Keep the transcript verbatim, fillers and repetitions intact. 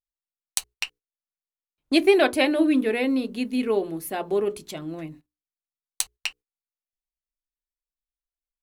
Nyithindo te nowinjore ni gidhi romo saa aboro tich ang'wen.